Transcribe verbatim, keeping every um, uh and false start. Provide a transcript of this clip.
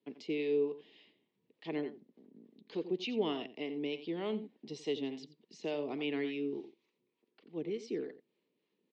to kind of cook what you want and make your own decisions. So, I mean, are you, what is your